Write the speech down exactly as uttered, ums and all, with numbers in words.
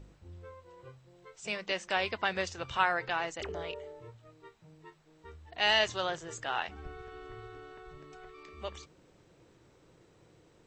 Same with this guy. You can find most of the pirate guys at night. As well as this guy. Whoops.